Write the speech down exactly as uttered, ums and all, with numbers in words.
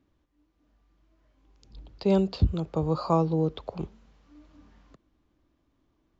тент на пвх лодку